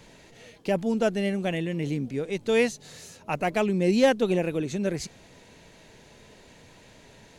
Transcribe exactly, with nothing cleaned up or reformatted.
que apunta a tener un Canelones limpio. Esto es atacar lo inmediato, que es la recolección de residuos.